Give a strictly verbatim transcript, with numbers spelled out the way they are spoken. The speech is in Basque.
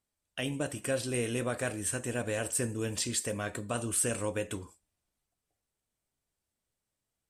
Hainbat ikasle elebakar izatera behartzen duen sistemak badu zer hobetu.